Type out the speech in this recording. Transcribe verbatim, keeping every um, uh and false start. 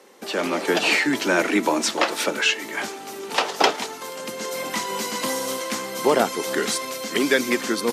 Atyámnak egy hűtlen ribanc volt a felesége. Barátok közt minden hétköznap